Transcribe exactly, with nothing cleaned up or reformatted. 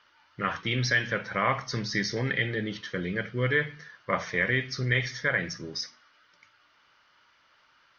Nachdem sein Vertrag zum Saisonende nicht verlängert wurde, war Ferre zunächst vereinslos.